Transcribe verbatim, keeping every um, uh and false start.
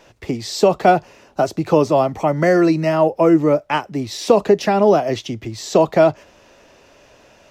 P Soccer. That's because I'm primarily now over at the soccer channel at S G P Soccer.